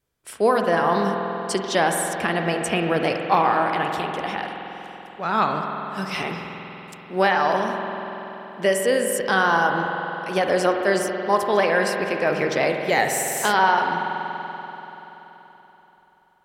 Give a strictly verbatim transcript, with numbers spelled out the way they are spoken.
for them to just kind of maintain where they are, and I can't get ahead. Wow. Okay. Well, this is, um, yeah, there's a, there's multiple layers we could go here, Jade. Yes. Um,